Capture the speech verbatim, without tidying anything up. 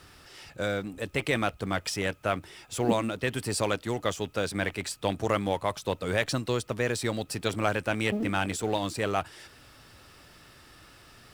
tekemättömäksi, että sulla on, tietysti sä olet julkaissut esimerkiksi tuon Puremuo kaksituhattayhdeksäntoista versio, mutta sitten jos me lähdetään miettimään, niin sulla on siellä